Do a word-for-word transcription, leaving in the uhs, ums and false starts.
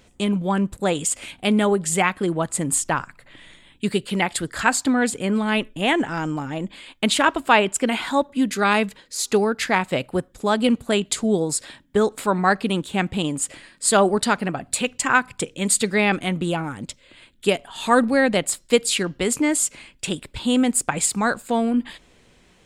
in one place and know exactly what's in stock. You could connect with customers inline and online. And Shopify, it's going to help you drive store traffic with plug-and-play tools built for marketing campaigns. So we're talking about TikTok to Instagram and beyond. Get hardware that fits your business. Take payments by smartphone.